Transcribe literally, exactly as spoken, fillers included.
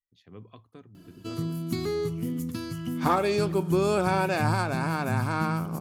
شباب أكتر بتجرّب ال How do you go good? How da how da how da how?